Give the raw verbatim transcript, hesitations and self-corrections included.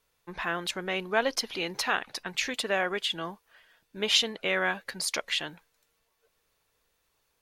compounds remain relatively intact and true to their original, Mission-era construction.